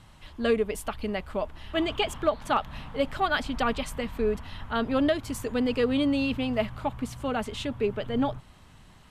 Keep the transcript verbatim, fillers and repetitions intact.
load of it stuck in their crop. When it gets blocked up, they can't actually digest their food. Um, you'll notice that when they go in in the evening, their crop is full as it should be, but they're not.